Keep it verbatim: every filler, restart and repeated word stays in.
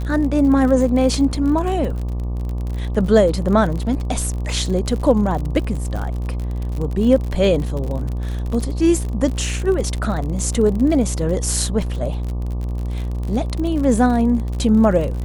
hand in my resignation tomorrow. The blow to the management, especially to Comrade Bickersdyke, will be a painful one, but it is the truest kindness to administer it swiftly. Let me resign tomorrow,